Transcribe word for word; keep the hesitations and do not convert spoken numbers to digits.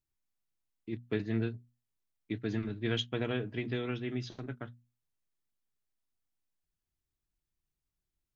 E depois ainda, e depois ainda tiveste de pagar a trinta euros de emissão da carta.